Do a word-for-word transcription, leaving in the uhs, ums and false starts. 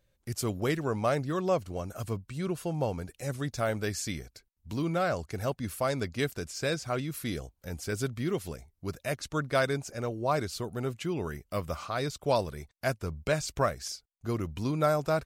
It's a way to remind your loved one of a beautiful moment every time they see it. Blue Nile can help you find the gift that says how you feel and says it beautifully, with expert guidance and a wide assortment of jewelry of the highest quality at the best price. Go to Blue Nile dot